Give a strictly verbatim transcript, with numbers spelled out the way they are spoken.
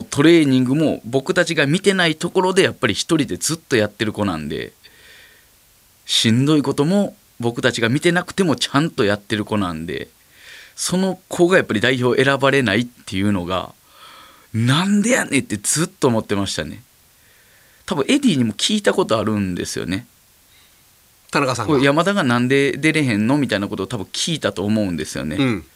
トレーニングも僕たちが見てないところでやっぱり一人でずっとやってる子なんで、しんどいことも僕たちが見てなくてもちゃんとやってる子なんで、その子がやっぱり代表選ばれないっていうのがなんでやねんってずっと思ってましたね。多分エディにも聞いたことあるんですよね。田中さんが山田がなんで出れへんのみたいなことを多分聞いたと思うんですよね、うん、